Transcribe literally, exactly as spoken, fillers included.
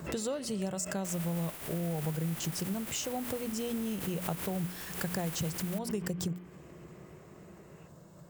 В эпизоде я рассказывала об ограничительном пищевом поведении и о том, какая часть мозга и каким